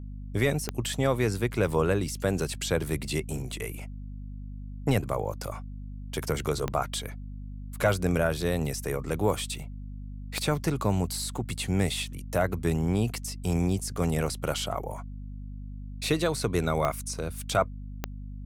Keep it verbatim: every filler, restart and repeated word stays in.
więc uczniowie zwykle woleli spędzać przerwy gdzie indziej. Nie dbał o to, czy ktoś go zobaczy. W każdym razie nie z tej odległości. Chciał tylko móc skupić myśli, tak by nikt i nic go nie rozpraszało. Siedział sobie na ławce w czapce